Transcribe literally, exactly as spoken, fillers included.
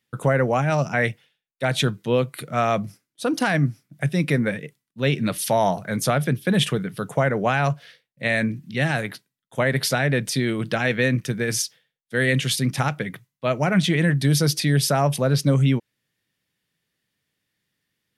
for quite a while. I got your book um, sometime, I think in the late in the fall. And so I've been finished with it for quite a while. And yeah, quite excited to dive into this very interesting topic. But why don't you introduce us to yourself? Let us know who you are.